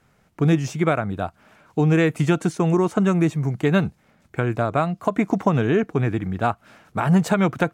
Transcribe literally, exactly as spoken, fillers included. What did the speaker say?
보내주시기 바랍니다. 오늘의 디저트송으로 선정되신 분께는 별다방 커피 쿠폰을 보내드립니다. 많은 참여 부탁드립니다.